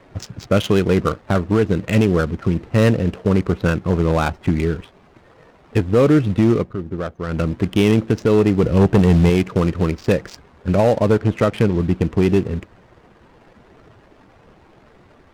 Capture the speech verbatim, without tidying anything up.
especially labor, have risen anywhere between ten and twenty percent over the last two years. If voters do approve the referendum, the gaming facility would open in May twenty twenty-six, and all other construction would be completed in